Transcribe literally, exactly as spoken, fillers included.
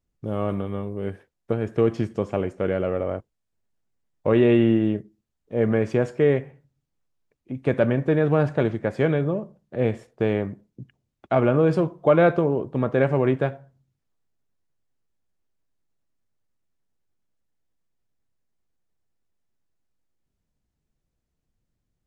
No, no, no, pues, pues estuvo chistosa la historia, la verdad. Oye, y eh, me decías que, y que también tenías buenas calificaciones, ¿no? Este, hablando de eso, ¿cuál era tu, tu materia favorita?